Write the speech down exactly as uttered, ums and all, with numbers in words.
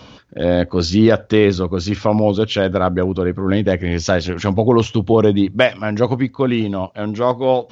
eh, così atteso, così famoso eccetera abbia avuto dei problemi tecnici. Sai, c'è, c'è un po' quello stupore di beh, ma è un gioco piccolino, è un gioco